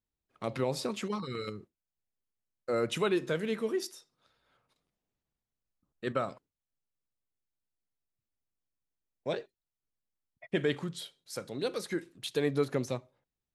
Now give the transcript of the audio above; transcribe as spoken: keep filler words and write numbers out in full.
Un peu ancien, tu vois. euh, euh, tu vois, les... t'as vu les choristes? Eh ben, ouais. Eh ben écoute, ça tombe bien parce que, petite anecdote comme ça.